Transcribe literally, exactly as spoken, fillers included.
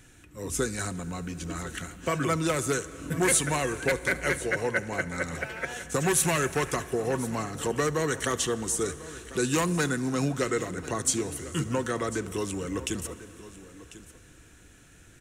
Oh, send your hand on my beach in Haka. Pablo, let me just say, most of my reporter, F for Honoma. So, most of my reporter for Honoma, because catch them say the young men and women who gathered at the party office did not gather there because we were looking for them.